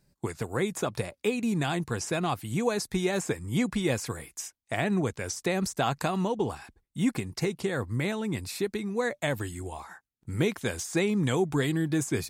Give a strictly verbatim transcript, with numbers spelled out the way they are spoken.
with rates up to eighty-nine percent off U S P S and U P S rates. And with the Stamps dot com mobile app, you can take care of mailing and shipping wherever you are. Make the same no-brainer decision